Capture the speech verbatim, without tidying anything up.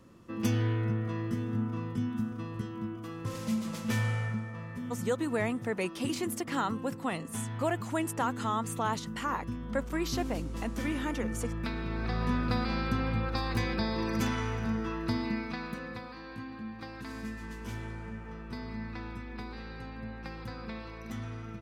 You'll be wearing for vacations to come with Quince. Go to quince.com slash pack for free shipping and three sixty.